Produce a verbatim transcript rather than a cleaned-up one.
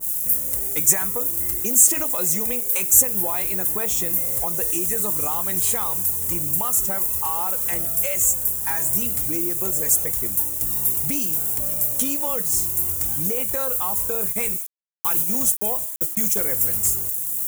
Example, instead of assuming X and Y in a question on the ages of Ram and Shyam, we must have R and S as the variables respectively. B. Keywords later, after, hence are used for the future reference.